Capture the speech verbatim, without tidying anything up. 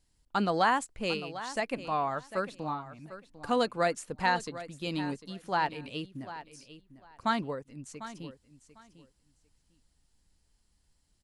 On the last page, the last second page, bar, second first bar, line, first line, Kullak writes the passage writes beginning the passage with E-flat in eighth notes, Klindworth in sixteenth.